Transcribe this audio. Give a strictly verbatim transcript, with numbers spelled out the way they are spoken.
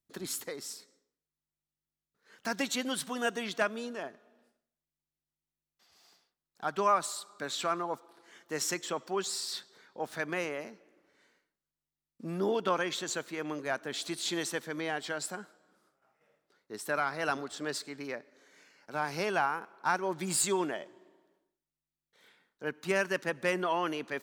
tristezi. Dar de ce nu spui nădejdea mine? A doua persoană de sex opus, o femeie, nu dorește să fie mângâiată. Știți cine este femeia aceasta? Este Rahela, mulțumesc Ilie. Rahela are o viziune. Îl pierde pe Ben-Oni, pe